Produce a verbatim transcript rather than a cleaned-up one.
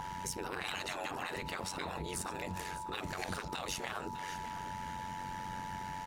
있습니다. 메일을 정리해 보내드릴게요. 사공이삼 님 남편 갔다 오시면